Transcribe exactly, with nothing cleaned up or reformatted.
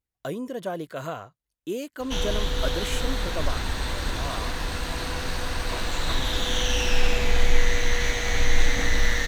ऐन्द्रजालिकः एकं जलम् अदृश्यं कृतवान्।